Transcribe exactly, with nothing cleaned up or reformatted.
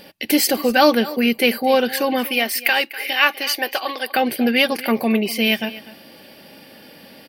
Het is toch geweldig hoe je tegenwoordig zomaar via Skype gratis met de andere kant van de wereld kan communiceren.